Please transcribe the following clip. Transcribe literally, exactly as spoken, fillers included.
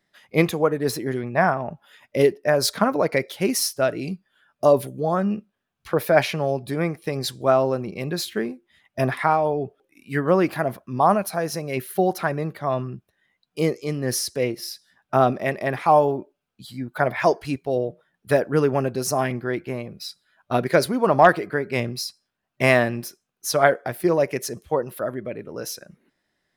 into what it is that you're doing now, it as kind of like a case study of one professional doing things well in the industry and how you're really kind of monetizing a full-time income in, in this space, um, and, and how you kind of help people that really want to design great games, uh, because we want to market great games. And so I, I feel like it's important for everybody to listen.